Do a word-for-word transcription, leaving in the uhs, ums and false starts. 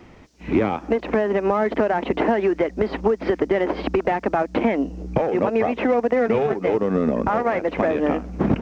Yeah. Mister President, Marge thought I should tell you that Miss Woods at the dentist should be back about ten. Oh, Do you no want me to reach her over there or no, leave her no, no, no, no, no. All right, Mister President.